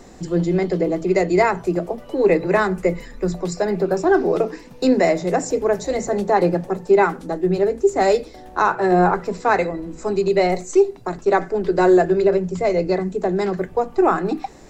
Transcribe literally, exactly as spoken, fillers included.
svolgimento delle attività didattiche oppure durante lo spostamento casa-lavoro. Invece l'assicurazione sanitaria, che partirà dal duemilaventisei, ha eh, a che fare con fondi diversi, partirà appunto dal duemilaventisei ed è garantita almeno per quattro anni,